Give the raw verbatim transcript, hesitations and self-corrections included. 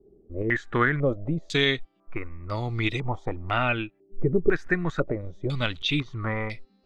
En esto Él nos dice que no miremos el mal, que no prestemos atención al chisme,